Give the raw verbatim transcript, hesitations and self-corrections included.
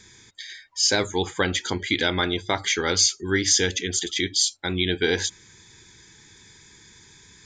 Several French computer manufacturers, research institutes, and universities